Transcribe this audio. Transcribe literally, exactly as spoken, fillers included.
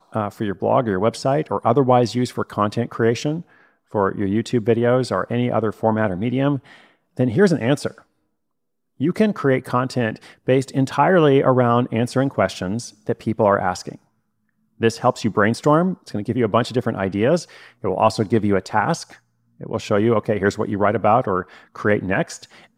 uh, for your blog or your website, or otherwise used for content creation for your YouTube videos or any other format or medium, then here's an answer. You can create content based entirely around answering questions that people are asking. This helps you brainstorm. It's going to give you a bunch of different ideas. It will also give you a task. It will show you, okay, here's what you write about or create next.